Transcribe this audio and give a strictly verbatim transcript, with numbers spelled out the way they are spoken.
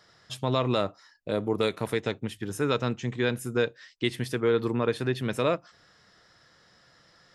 çalışmalarla e, burada kafayı takmış birisi. Zaten çünkü yani siz de geçmişte böyle durumlar yaşadığı için mesela